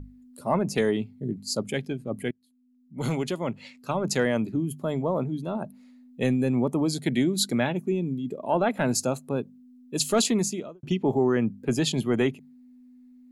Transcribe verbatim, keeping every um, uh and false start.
commentary, or subjective, object, whichever one, commentary on who's playing well and who's not. And then what the Wizards could do schematically and all that kind of stuff. But it's frustrating to see other people who are in positions where they